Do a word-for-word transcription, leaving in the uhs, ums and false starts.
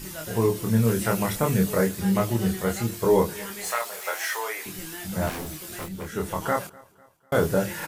Вы упомянули самые масштабные проекты, не могу не спросить про самый большой, большой факап, да?